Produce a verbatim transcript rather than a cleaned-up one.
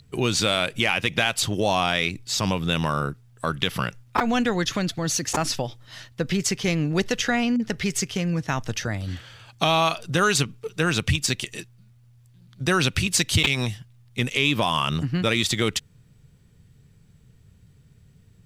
was, uh, yeah, I think that's why some of them are are different. I wonder which one's more successful, the Pizza King with the train, the Pizza King without the train. Uh, there is a there is a pizza there is a Pizza King in Avon mm-hmm. that I used to go to.